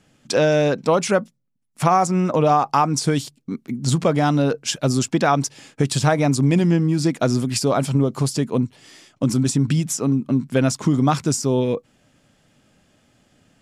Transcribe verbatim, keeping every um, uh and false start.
äh, Deutschrap-Phasen oder abends höre ich super gerne, also später abends höre ich total gerne so Minimal Music, also wirklich so einfach nur Akustik und, und so ein bisschen Beats und, und wenn das cool gemacht ist, so